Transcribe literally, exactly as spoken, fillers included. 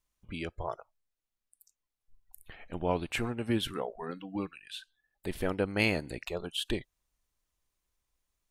be upon him. And while the children of Israel were in the wilderness, they found a man that gathered sticks